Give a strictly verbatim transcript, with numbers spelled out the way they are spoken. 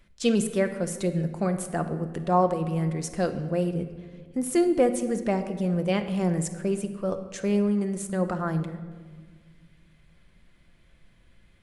Jimmy Scarecrow stood in the corn stubble with the doll baby under his coat and waited, and soon Betsy was back again with Aunt Hannah's crazy quilt trailing in the snow behind her.